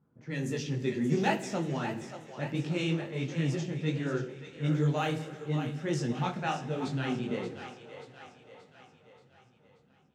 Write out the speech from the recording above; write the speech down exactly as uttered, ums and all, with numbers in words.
transition figure. You met someone that became a transition figure in your life in prison. Talk about those ninety days.